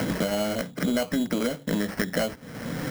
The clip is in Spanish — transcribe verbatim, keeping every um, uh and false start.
la, la pintura, en este caso